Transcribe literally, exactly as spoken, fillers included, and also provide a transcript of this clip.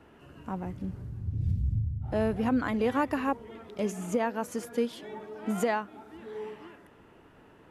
arbeiten. Äh, wir haben einen Lehrer gehabt, er ist sehr rassistisch, sehr.